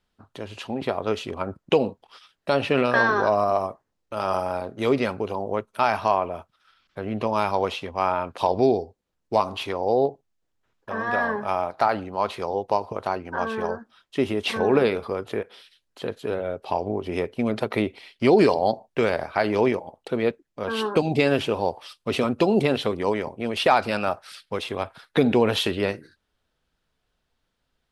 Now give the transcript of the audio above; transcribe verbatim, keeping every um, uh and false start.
就是从小都喜欢动，但是呢，啊我呃有一点不同，我爱好了，呃运动爱好，我喜欢跑步、网球等等啊啊、打羽毛球，包括打羽毛球啊这些球类啊和这这这跑步这些，因为它可以游泳，对，还游泳，特别呃啊冬天的时候，我喜欢冬天的时候游泳，因为夏天呢，我喜欢更多的时间